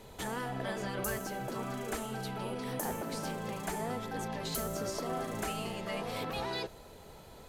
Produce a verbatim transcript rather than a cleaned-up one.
Разорвать эту нить в ней, отпустить принять, распрощаться с обидой.